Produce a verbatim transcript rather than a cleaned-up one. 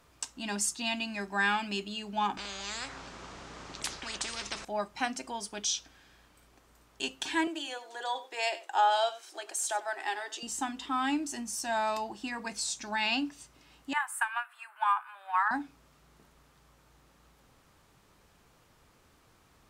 you know, standing your ground. Maybe you want more. We do have the Four of Pentacles, which it can be a little bit of like a stubborn energy sometimes. And so here with Strength, yeah, some of you want more.